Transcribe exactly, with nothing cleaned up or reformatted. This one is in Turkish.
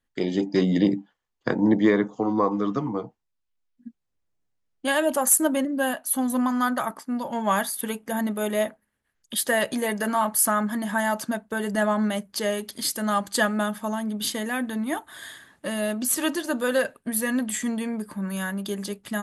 Gelecekle ilgili kendini bir yere konumlandırdın mı? Ya evet, aslında benim de son zamanlarda aklımda o var. Sürekli hani böyle işte ileride ne yapsam, hani hayatım hep böyle devam mı edecek, işte ne yapacağım ben falan gibi şeyler dönüyor. Ee, bir süredir de böyle üzerine düşündüğüm bir konu, yani gelecek